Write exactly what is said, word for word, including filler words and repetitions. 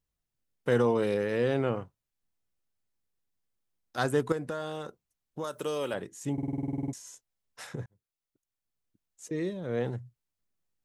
Pero bueno, haz de cuenta cuatro dólares. Cin- Sí, bueno.